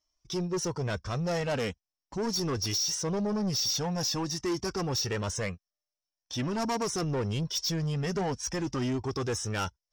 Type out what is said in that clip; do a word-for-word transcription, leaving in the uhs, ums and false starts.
金不足が考えられ、工事の実施そのものに支障が生じていたかもしれません。木村馬場さんの任期中に目処をつけるということですが、